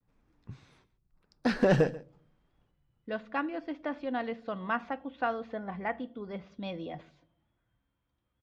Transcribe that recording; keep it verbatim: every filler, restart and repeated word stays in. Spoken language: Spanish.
Los cambios estacionales son más acusados en las latitudes medias.